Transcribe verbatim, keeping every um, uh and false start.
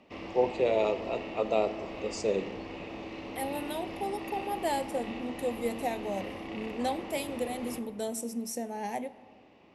Qual que é a, a, a data da série? Ela não colocou uma data no que eu vi até agora. Não tem grandes mudanças no cenário.